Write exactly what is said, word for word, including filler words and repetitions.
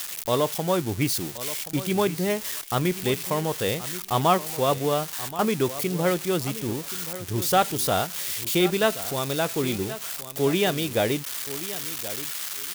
অলপ সময় বহিছোঁ। ইতিমধ্যে আমি প্লেটফৰ্মতে আমাৰ খোৱা বোৱা, আমি দক্ষিণ ভাৰতীয় যিটো ধোচা টোচা, সেইবিলাক খোৱা মেলা কৰিলোঁ। কৰি আমি গাড়ীত কৰি আমি গাড়ীত